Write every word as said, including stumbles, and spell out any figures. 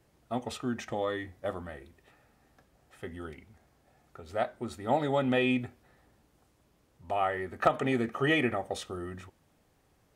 Uncle Scrooge toy ever made, figurine, because that was the only one made by the company that created Uncle Scrooge.